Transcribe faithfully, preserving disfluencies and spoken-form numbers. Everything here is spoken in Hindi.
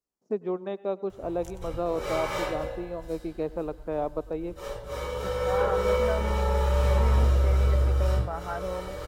से जुड़ने का कुछ अलग ही मजा होता है। आप तो जानते ही होंगे कि कैसा लगता है, आप बताइए। हाँ, मतलब कभी भी जैसे कहीं बाहर हो